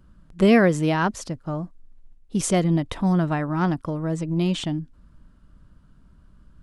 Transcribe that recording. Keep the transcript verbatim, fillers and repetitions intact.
"There is the obstacle," he said in a tone of ironical resignation.